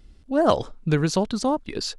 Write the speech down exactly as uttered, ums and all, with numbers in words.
Well, the result is obvious.